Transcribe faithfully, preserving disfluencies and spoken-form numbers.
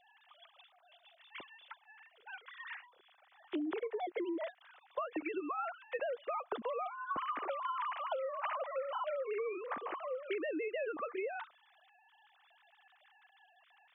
எங்க இருக்கு நீங்க பாத்துக்கிறமா இத சாப்பிட்டு போலாம் இத நீங்க பாத்தியா